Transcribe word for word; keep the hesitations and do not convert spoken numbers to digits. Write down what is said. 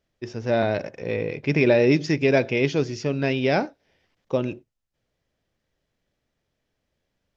Es, o sea, eh, viste que la de DeepSeek era que ellos hicieron una I A con...